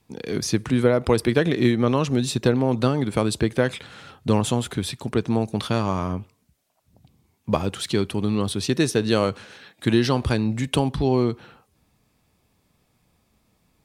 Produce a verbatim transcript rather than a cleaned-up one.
c'est plus valable pour les spectacles. Et maintenant, je me dis, c'est tellement dingue de faire des spectacles dans le sens que c'est complètement contraire à, bah, à tout ce qu'il y a autour de nous dans la société. C'est-à-dire que les gens prennent du temps pour eux,